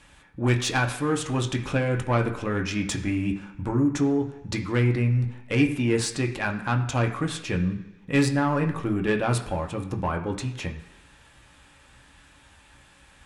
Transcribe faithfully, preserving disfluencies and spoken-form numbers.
which at first was declared by the clergy to be brutal, degrading, atheistic, and anti-Christian, is now included as part of the Bible teaching.